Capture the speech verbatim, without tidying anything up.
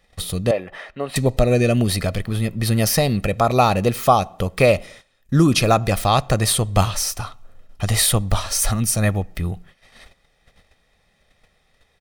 del non si può parlare della musica perché bisogna, bisogna sempre parlare del fatto che lui ce l'abbia fatta, adesso basta, adesso basta, non se ne può più.